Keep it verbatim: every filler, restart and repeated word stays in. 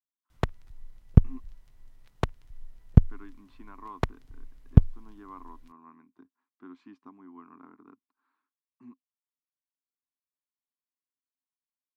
Pero sin arroz, eh, esto no lleva arroz normalmente, pero sí está muy bueno, la verdad.